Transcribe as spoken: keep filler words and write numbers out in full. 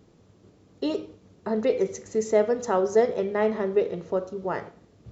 eight hundred and sixty seven thousand and nine hundred and forty one